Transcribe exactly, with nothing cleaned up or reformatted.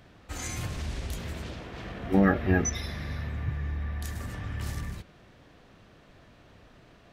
More imps.